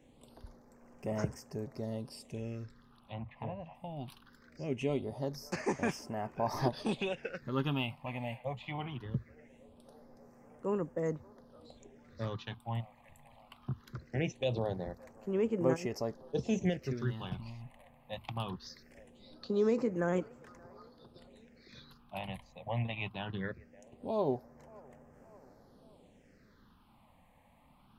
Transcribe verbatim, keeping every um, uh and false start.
Gangster, gangster. And how did it hold? Oh, Joe, your head's gonna snap off. Hey, look at me, look at me. Oh, gee, what are you doing? Going to bed. Oh, checkpoint. How many spells are in there? Can you make it night? Mochi, it's like... This is meant for three players. At most. Can you make it night? And it's when they get down here. Whoa.